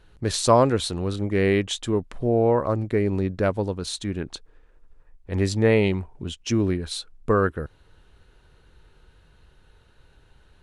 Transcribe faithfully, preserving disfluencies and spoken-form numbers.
Miss Saunderson was engaged to a poor, ungainly devil of a student, and his name was Julius Burger.